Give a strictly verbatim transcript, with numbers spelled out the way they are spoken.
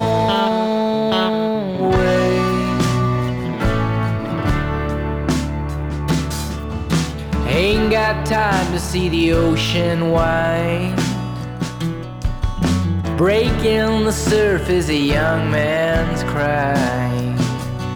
Ain't got time to see the ocean wind, breaking the surface, a young man's cry.